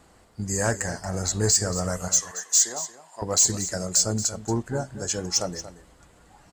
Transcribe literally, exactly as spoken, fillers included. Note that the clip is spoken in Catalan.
Diaca a l'Església de la Resurrecció o Basílica del Sant Sepulcre de Jerusalem.